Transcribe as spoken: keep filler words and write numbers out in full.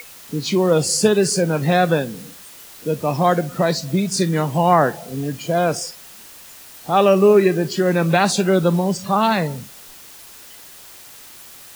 that you're a citizen of heaven, that the heart of Christ beats in your heart, in your chest. Hallelujah, that you're an ambassador of the Most High.